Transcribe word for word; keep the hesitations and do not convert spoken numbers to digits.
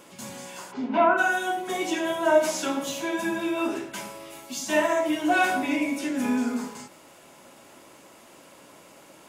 What made your love so true? You said you loved me too.